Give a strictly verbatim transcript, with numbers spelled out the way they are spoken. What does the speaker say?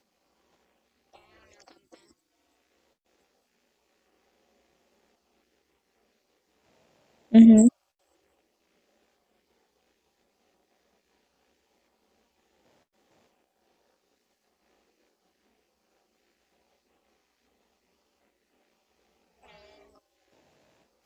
Me encanta. Ujú.